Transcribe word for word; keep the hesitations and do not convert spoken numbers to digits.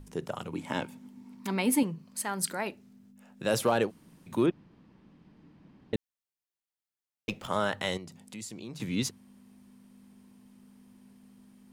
the data we have. Amazing. Sounds great. That's right. It good. Take part and do some interviews.